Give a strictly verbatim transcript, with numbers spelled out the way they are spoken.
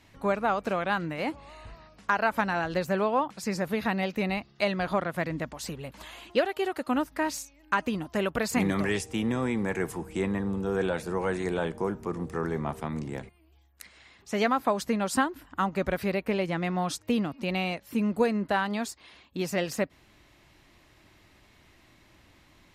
Cuerda otro grande, ¿eh? A Rafa Nadal, desde luego, si se fija en él, tiene el mejor referente posible. Y ahora quiero que conozcas a Tino, te lo presento. Mi nombre es Tino y me refugié en el mundo de las drogas y el alcohol por un problema familiar. Se llama Faustino Sanz, aunque prefiere que le llamemos Tino. Tiene cincuenta años y es el séptimo